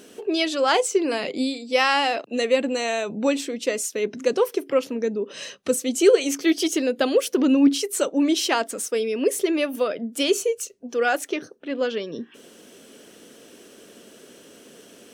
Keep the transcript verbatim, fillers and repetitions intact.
Нежелательно, и я, наверное, большую часть своей подготовки в прошлом году посвятила исключительно тому, чтобы научиться умещаться своими мыслями в десять дурацких предложений.